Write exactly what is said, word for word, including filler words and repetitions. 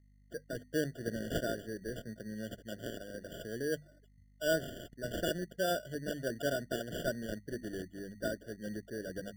egy pénzigényelősárgyűjtés, mint ami most megbeszélő, ez leszámítva, hogy nem lehet garantálni semmilyen privilégium, tehát hogy mondjuk ő legyen a